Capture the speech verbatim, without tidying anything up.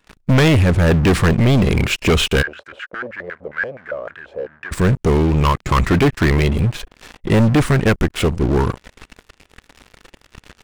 may have had different meanings, just as the scourging of the man-god has had different, though not contradictory meanings, in different epochs of the world.